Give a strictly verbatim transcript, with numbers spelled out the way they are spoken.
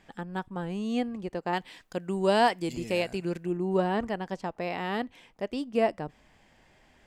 anak main gitu kan. Kedua, jadi yeah. kayak tidur duluan karena kecapean. Ketiga,